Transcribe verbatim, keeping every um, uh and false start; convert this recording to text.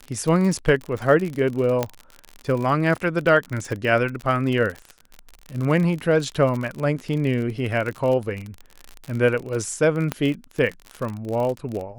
He swung his pick with hearty goodwill till long after the darkness had gathered upon the earth, and when he trudged home at length he knew he had a coal vein, and that it was seven feet thick from wall to wall.